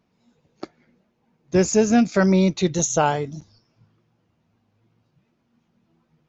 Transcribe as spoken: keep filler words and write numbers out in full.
This isn't for me to decide.